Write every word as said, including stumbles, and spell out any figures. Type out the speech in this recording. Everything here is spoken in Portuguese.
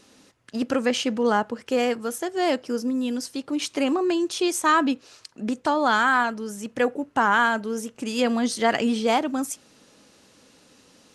ir pro vestibular, porque você vê que os meninos ficam extremamente, sabe, bitolados e preocupados e criam uma, gera, e gera uma